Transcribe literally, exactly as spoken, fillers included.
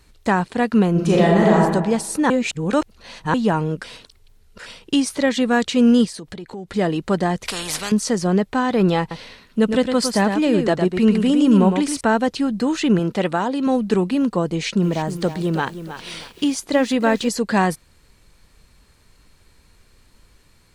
Ta fragmentirana razdoblja sna još dugo, a Young. Istraživači nisu prikupljali podatke izvan sezone parenja, no pretpostavljaju da bi pingvini mogli spavati u dužim intervalima u drugim godišnjim razdobljima. Istraživači su kazali